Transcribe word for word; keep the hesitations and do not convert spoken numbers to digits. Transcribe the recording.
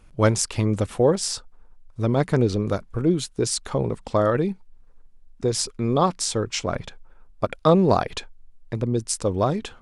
Whence came the force? The mechanism that produced this cone of clarity, this not searchlight, but unlight in the midst of light,